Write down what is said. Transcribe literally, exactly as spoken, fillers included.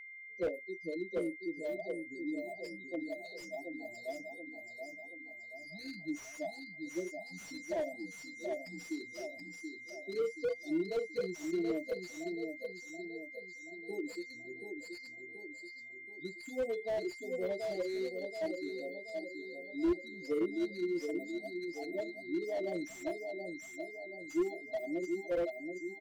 तो इधर इधर इधर अंदर से रिचुअल होता है, इसको बहुत सारे लेकिन जरूरी नहीं है। अगर ये वाला हिस्सा वाला हिस्सा वाला जो अमर की तरफ